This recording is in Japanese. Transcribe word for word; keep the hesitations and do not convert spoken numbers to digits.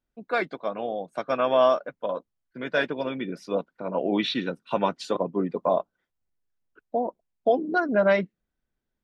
深海とかの魚は、やっぱ、冷たいところの海で育った魚美味しいじゃん。ハマチとかブリとか。ほ、こんなんじゃない